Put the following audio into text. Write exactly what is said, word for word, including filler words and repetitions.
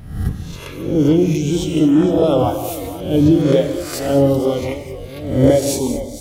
Médecine